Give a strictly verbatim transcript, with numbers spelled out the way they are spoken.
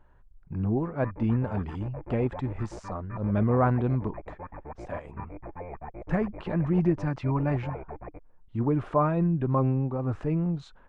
Nur ad-Din Ali gave to his son a memorandum book, saying, "Take and read it at your leisure. You will find, among other things,